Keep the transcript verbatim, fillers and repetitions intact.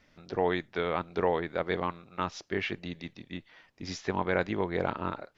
Android, Android aveva una specie di, di- di- di- di sistema operativo che era ah,